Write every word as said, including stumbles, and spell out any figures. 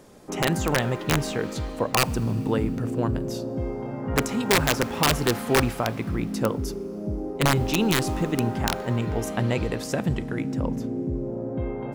ten ceramic inserts for optimum blade performance. The table has a positive forty-five degree tilt. An ingenious pivoting cap enables a negative seven degree tilt.